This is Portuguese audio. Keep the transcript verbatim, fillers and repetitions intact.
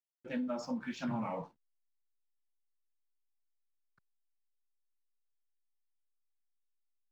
determinação do Cristiano Ronaldo.